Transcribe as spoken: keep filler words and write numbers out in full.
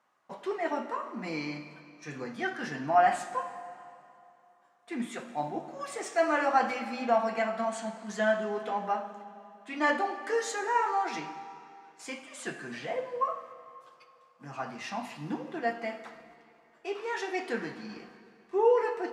pour tous mes repas, mais je dois dire que je ne m'en lasse pas. Tu me surprends beaucoup, s'exclame alors Adéville en regardant son cousin de haut en bas. Tu n'as donc que cela à manger. Sais-tu ce que j'aime, moi? Le rat des champs fit non de la tête. Eh bien, je vais te le dire. Pour le petit